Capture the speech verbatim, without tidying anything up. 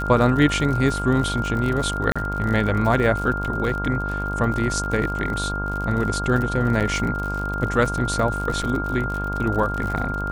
But on reaching his rooms in Geneva Square, he made a mighty effort to awaken from these daydreams, and with a stern determination, addressed himself resolutely to the work in hand.